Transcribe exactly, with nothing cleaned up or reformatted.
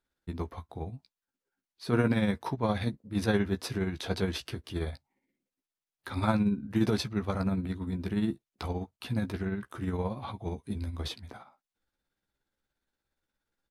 높았고 소련의 쿠바 핵 미사일 배치를 좌절시켰기에 강한 리더십을 바라는 미국인들이 더욱 케네디를 그리워하고 있는 것입니다.